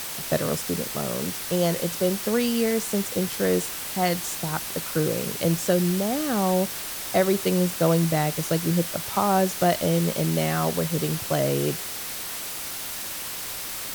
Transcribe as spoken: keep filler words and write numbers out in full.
federal student loans. And it's been three years since interest had stopped accruing. And so now everything is going back. It's like we hit the pause button and now we're hitting play.